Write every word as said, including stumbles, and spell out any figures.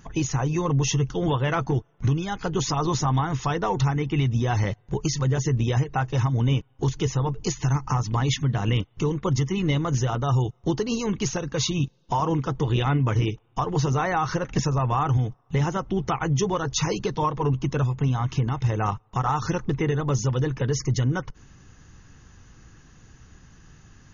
ईसाइयों और मुशरिकों वगैरह को दुनिया का जो साजो सामान फायदा उठाने के लिए दिया है वो इस वजह से दिया है ताकि हम उन्हें उसके सबब इस तरह आजमाइश में डालें कि उन पर जितनी नेमत ज्यादा हो उतनी ही उनकी सरकशी और उनका तुग़यान बढ़े और वो सजाए आखिरत के सजावार हों। लिहाजा तू ताज्जुब और अच्छाई के तौर पर उनकी तरफ अपनी आंखें न फैला और आखिरत में तेरे रब अज़्ज़ व जल का रिज़्क़ जन्नत